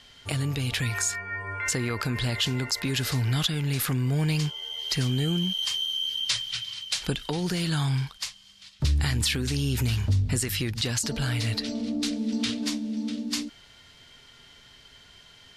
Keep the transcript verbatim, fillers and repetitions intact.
Ellen Beatrix. So your complexion looks beautiful not only from morning till noon, but all day long and through the evening, as if you'd just applied it.